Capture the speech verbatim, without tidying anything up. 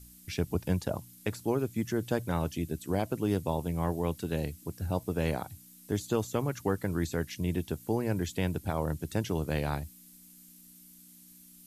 with Intel. Explore the future of technology that's rapidly evolving our world today with the help of A I. There's still so much work and research needed to fully understand the power and potential of A I.